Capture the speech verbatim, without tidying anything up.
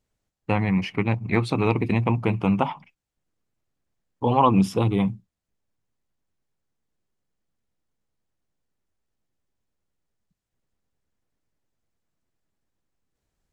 تعمل مشكلة يوصل لدرجة إن أنت ممكن تنتحر. هو مرض مش سهل يعني.